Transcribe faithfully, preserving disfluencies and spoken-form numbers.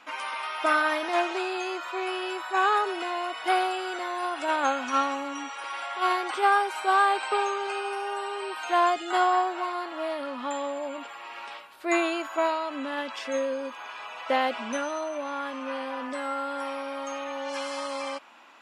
Finally free from the pain of our home, and just like balloons that no one will hold, free from the truth that no one will know.